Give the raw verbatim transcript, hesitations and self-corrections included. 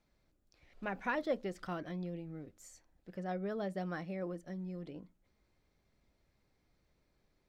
My project is called Unyielding Roots because I realized that my hair was unyielding.